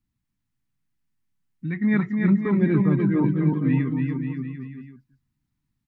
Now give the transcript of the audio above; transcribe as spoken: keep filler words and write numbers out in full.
लेकिन यार स्किन तो मेरे हिसाब से